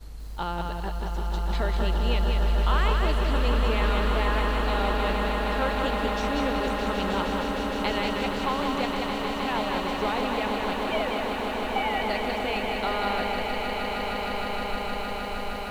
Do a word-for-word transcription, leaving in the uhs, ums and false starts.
uh, uh, Hurricane Ian. I was coming down that uh, when Hurricane Katrina was coming up, and I kept calling down to the hotel. I was driving down with my kids, and I kept saying, uh,